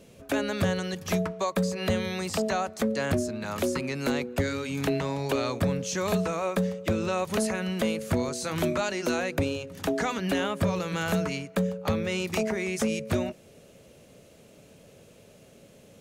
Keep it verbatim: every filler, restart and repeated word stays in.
And the man on the jukebox, and then we start to dance. And now I'm singing like, girl, you know I want your love. Your love was handmade for somebody like me. Come on now, follow my lead. I may be crazy, don't